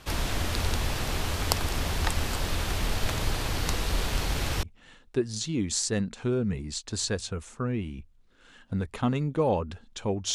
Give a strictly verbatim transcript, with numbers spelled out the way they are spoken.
that Zeus sent Hermes to set her free, and the cunning god told